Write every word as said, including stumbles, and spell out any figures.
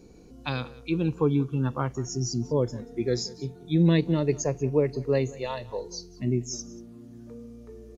uh, even for you cleanup artists, is important, because it, you might not exactly where to place the eyeballs, and it's